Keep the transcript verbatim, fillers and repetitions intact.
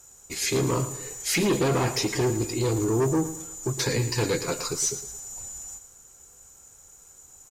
die Firma viele Werbeartikel mit ihrem Logo und der Internetadresse.